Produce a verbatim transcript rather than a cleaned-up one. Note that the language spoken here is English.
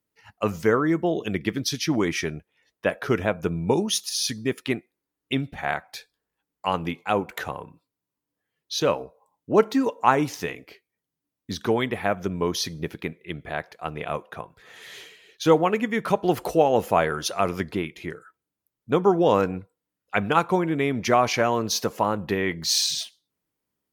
A variable in a given situation that could have the most significant impact on the outcome. So, what do I think is going to have the most significant impact on the outcome? So I want to give you a couple of qualifiers out of the gate here. Number one, I'm not going to name Josh Allen, Stephon Diggs,